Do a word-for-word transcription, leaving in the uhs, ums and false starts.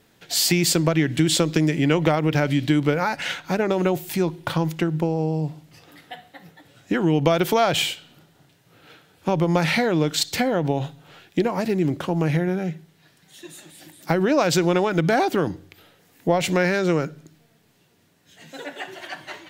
see somebody or do something that you know God would have you do, but I, I don't know, I don't feel comfortable. You're ruled by the flesh. Oh, but my hair looks terrible. You know, I didn't even comb my hair today. I realized it when I went in the bathroom, washed my hands and went,